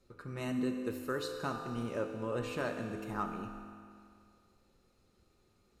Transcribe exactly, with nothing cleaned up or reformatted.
who commanded the first company of militia in the county.